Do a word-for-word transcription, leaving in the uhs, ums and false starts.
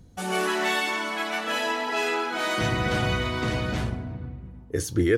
S B A